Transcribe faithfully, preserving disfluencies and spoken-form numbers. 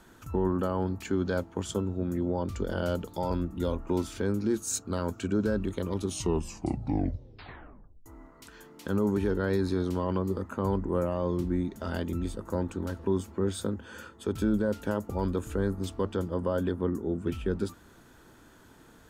scroll down to that person whom you want to add on your close friends list. Now to do that, you can also search for them. And over here guys, here's my another account where I will be adding this account to my close person. So to do that, tap on the friends list button available over here. This